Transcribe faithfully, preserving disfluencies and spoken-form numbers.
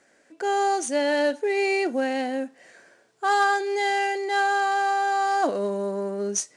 everywhere on their nose.